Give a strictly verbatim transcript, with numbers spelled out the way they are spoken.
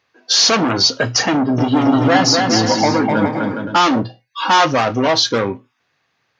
Summers attended the Universities of Oregon and Harvard Law School.